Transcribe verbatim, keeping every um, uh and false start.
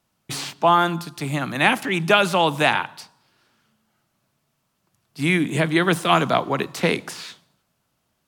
respond to him. And after he does all that, do you have you ever thought about what it takes